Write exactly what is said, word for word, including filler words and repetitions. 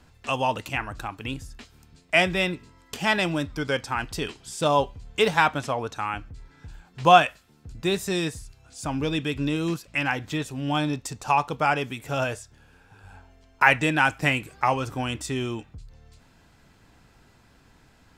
of all the camera companies. And then Canon went through their time too. So it happens all the time. But this is some really big news, and I just wanted to talk about it because I did not think I was going to